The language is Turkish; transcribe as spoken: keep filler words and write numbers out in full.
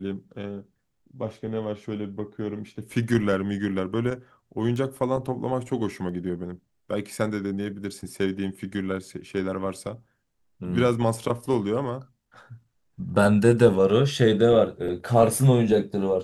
E, Başka ne var? Şöyle bir bakıyorum, işte figürler, migürler, böyle oyuncak falan toplamak çok hoşuma gidiyor benim. Belki sen de deneyebilirsin, sevdiğin figürler, se- şeyler varsa. Hmm. Biraz masraflı oluyor ama. Bende de var o. Şeyde var. e, Kars'ın oyuncakları var.